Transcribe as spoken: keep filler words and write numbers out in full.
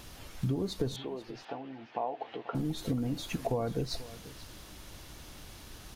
Duas pessoas estão em um palco tocando instrumentos de cordas.